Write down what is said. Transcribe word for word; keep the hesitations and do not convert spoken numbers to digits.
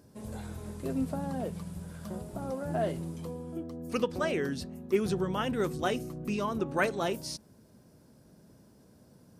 Give him five. All right. For the players, it was a reminder of life beyond the bright lights